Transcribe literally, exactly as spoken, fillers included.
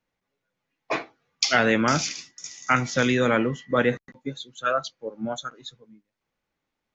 Además, han salido a la luz varias copias usadas por Mozart y su familia.